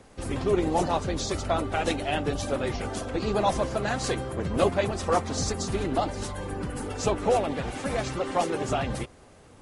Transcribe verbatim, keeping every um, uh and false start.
including one half inch six pound padding and installation. They even offer financing with no payments for up to sixteen months. So call and get a free estimate from the design team.